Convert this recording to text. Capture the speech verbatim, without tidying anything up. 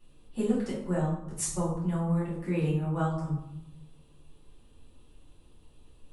He looked at Will, but spoke no word of greeting or welcome.